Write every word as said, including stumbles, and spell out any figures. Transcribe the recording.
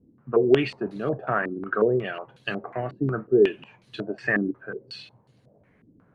but wasted no time in going out and crossing the bridge to the sandy pits.